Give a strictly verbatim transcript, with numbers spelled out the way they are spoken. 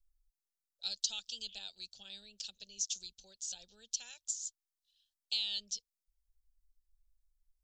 uh, talking about requiring companies to report cyber attacks. And